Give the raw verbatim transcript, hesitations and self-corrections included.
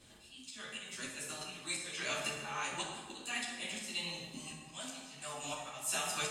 Piqued your interest as a lead researcher of the guide. What, what got you interested in wanting to know more about Southwest